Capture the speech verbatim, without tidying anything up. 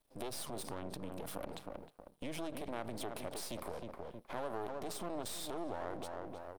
this was going to be different. Usually kidnappings are kept secret. However, this one was so large